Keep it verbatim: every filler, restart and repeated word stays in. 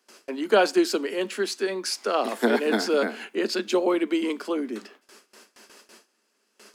And you guys do some interesting stuff, and it's a, it's a joy to be included.